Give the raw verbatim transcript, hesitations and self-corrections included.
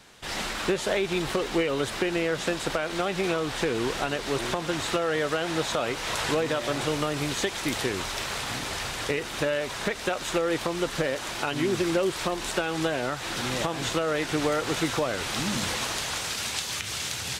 This eighteen foot wheel has been here since about nineteen oh two, and it was pumping slurry around the site right up until nineteen sixty-two. It uh, picked up slurry from the pit and mm. using those pumps down there, yeah. pumped slurry to where it was required. Mm.